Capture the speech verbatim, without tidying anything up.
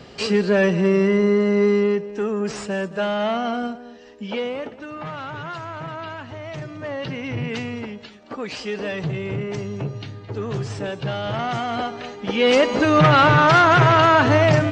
रहे तू सदा ये दुआ है मेरी, खुश रहे तू सदा ये दुआ है